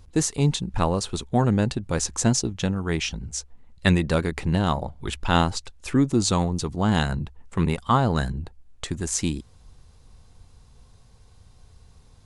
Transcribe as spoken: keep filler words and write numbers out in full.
This ancient palace was ornamented by successive generations, and they dug a canal which passed through the zones of land from the island to the sea.